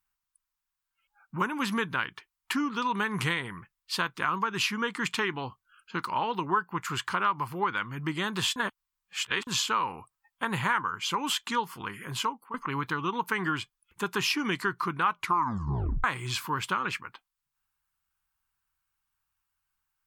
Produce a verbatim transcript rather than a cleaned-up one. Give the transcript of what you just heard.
When it was midnight, two little men came, sat down by the shoemaker's table, took all the work which was cut out before them, and began to snip, stitch, and sew, and hammer so skillfully and so quickly with their little fingers that the shoemaker could not turn eyes for astonishment.